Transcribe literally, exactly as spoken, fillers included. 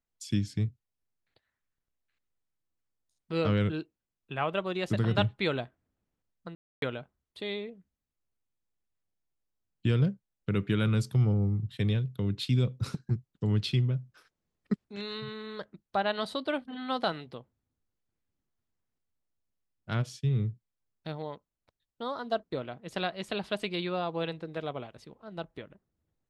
Sí, sí. A Pero ver, l- la otra podría te ser toca a ti. andar piola. Andar piola. Sí. Piola, pero piola no es como genial, como chido, como chimba. Mm, para nosotros no tanto. Ah, sí. Es como, no, andar piola. Esa es la, esa es la frase que ayuda a poder entender la palabra. Así como, andar piola.